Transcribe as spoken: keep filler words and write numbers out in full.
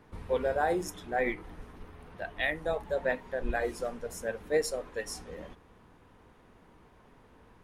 Polarized light, the end of the vector lies on the surface of the sphere.